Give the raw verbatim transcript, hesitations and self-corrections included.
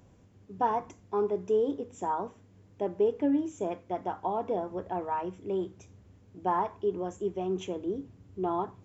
But on the day itself, the bakery said that the order would arrive late, but it was eventually not